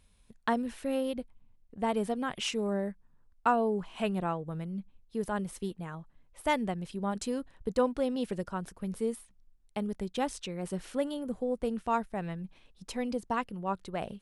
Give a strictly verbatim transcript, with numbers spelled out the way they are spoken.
I'm afraid, that is, I'm not sure. Oh, hang it all, woman. He was on his feet now. Send them if you want to, but don't blame me for the consequences. And with a gesture, as if flinging the whole thing far from him, he turned his back and walked away.